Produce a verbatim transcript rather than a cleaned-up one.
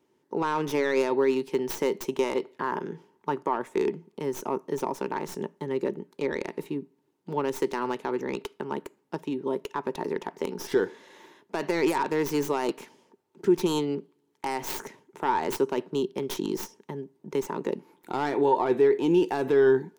lounge area where you can sit to get um, like bar food is is also nice and, and a good area if you want to sit down, like have a drink and like a few like appetizer type things. Sure. But there, yeah, there's these like poutine-esque fries with like meat and cheese, and they sound good. All right. Well, are there any other